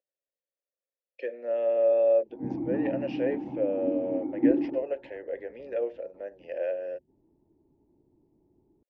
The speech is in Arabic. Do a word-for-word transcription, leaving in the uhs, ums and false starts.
لكن آه، بالنسبة لي أنا شايف آه، مجال شغلك هيبقى جميل أوي في ألمانيا.